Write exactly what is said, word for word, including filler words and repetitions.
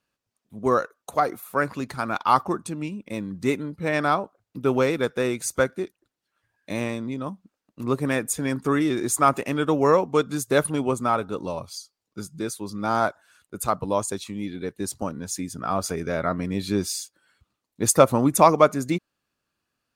were quite frankly kind of awkward to me and didn't pan out the way that they expected. And, you know, looking at ten and three, it's not the end of the world, but this definitely was not a good loss. This this was not the type of loss that you needed at this point in the season. I'll say that. I mean, it's just, it's tough. When we talk about this defense,